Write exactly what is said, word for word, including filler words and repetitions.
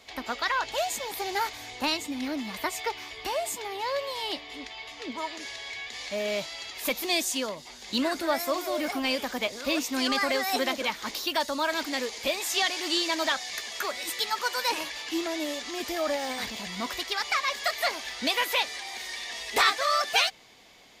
と心を天使にするの。天使のように優しく、天使のように。えー、説明しよう。妹は想像力が豊かで、天使のイメトレをするだけで吐き気が止まらなくなる天使アレルギーなのだ。これ式のことで今に見ておれ。だけど目的はただ一つ。目指せ打倒天